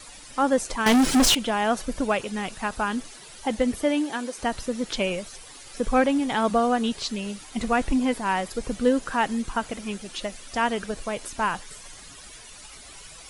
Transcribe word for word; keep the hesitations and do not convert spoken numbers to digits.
All this time, Mister Giles, with the white nightcap on, had been sitting on the steps of the chaise, supporting an elbow on each knee, and wiping his eyes with a blue cotton pocket-handkerchief dotted with white spots.